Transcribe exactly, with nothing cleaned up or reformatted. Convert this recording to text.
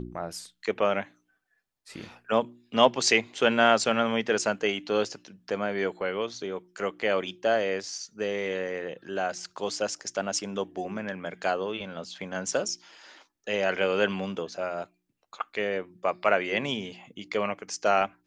más. Qué padre. Sí. No, no, pues sí, suena, suena muy interesante y todo este t- tema de videojuegos, yo creo que ahorita es de las cosas que están haciendo boom en el mercado y en las finanzas eh, alrededor del mundo, o sea, creo que va para bien y, y qué bueno que te está